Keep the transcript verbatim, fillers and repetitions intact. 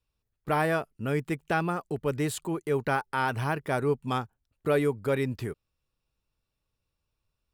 प्रायः नैतिकतामा उपदेशको एउटा आधारका रूपमा प्रयोग गरिन्थ्यो।